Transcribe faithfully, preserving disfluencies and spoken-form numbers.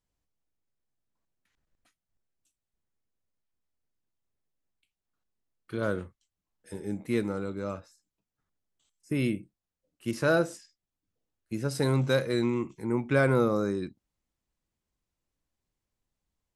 Claro, e- entiendo a lo que vas. Sí, quizás, quizás en un, te- en, en un plano de,